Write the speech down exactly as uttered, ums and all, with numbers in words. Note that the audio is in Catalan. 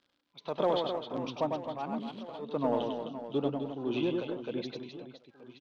Està travessat per uns quants vans, tota nova, d'una morfologia característica.